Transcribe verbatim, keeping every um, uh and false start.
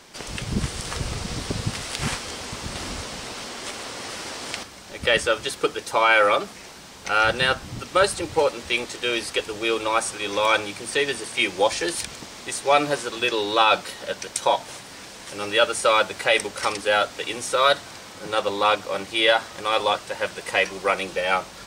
Okay, so I've just put the tyre on. Uh, now the most important thing to do is get the wheel nicely aligned. You can see there's a few washers. This one has a little lug at the top, and on the other side the cable comes out the inside. Another lug on here, and I like to have the cable running down.